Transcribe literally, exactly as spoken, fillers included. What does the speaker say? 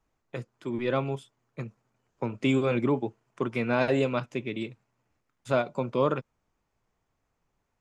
estuviéramos en- contigo en el grupo, porque nadie más te quería. O sea, con todo